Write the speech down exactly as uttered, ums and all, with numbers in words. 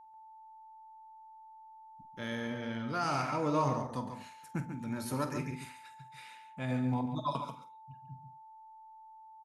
آه لا، احاول اهرب طبعا. ديناصورات ايه؟ آه، الموضوع